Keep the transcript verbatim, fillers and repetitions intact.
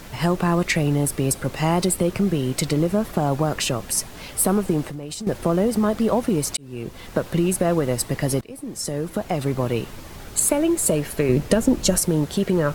Help our trainers be as prepared as they can be to deliver fur workshops. Some of the information that follows might be obvious to you, but please bear with us because it isn't so for everybody. Selling safe food doesn't just mean keeping our